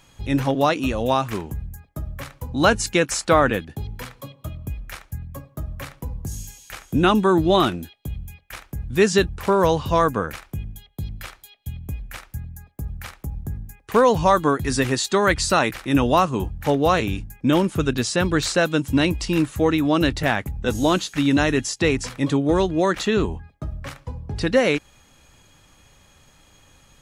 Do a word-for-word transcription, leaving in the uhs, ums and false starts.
in Hawaii, Oahu. Let's get started. Number one. Visit Pearl Harbor. Pearl Harbor is a historic site in Oahu, Hawaii, known for the December seventh nineteen forty-one attack that launched the United States into World War Two. Today,